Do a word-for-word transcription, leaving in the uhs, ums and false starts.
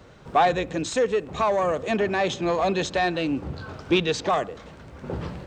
by the concerted power of international understanding be discarded.